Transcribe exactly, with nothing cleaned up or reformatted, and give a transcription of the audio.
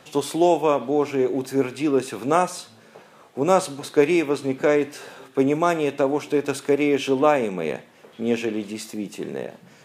что Слово Божие утвердилось в нас, у нас скорее возникает понимание того, что это скорее желаемое, нежели действительное.